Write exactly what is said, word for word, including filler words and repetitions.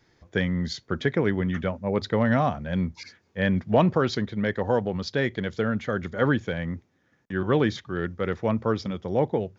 things, particularly when you don't know what's going on. And and one person can make a horrible mistake, and if they're in charge of everything, you're really screwed. But if one person at the local